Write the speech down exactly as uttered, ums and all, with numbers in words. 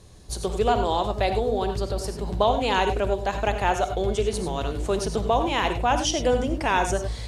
Setor Vila Nova, pegam um ônibus até o setor balneário para voltar para casa onde eles moram. Foi no setor balneário, quase chegando em casa,